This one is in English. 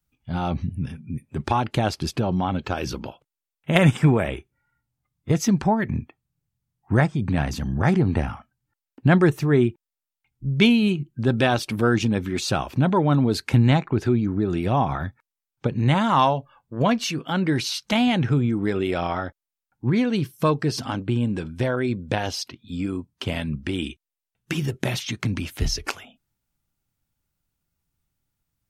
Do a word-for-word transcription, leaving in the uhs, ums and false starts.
Uh, the podcast is still monetizable. Anyway, it's important. Recognize them. Write them down. Number three, be the best version of yourself. Number one was connect with who you really are. But now, once you understand who you really are, really focus on being the very best you can be. Be the best you can be physically.